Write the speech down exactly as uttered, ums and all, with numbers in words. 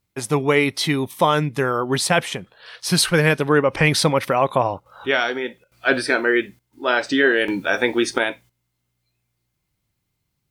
as the way to fund their reception. So this way they don't have to worry about paying so much for alcohol. Yeah, I mean, I just got married last year, and I think we spent